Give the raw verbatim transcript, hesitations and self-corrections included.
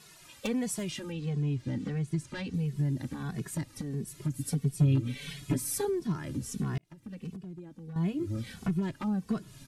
In the social media movement, there is this great movement about acceptance, positivity, mm-hmm. but sometimes, right, I feel like it can go the other way. Mm-hmm. Of like, oh, I've got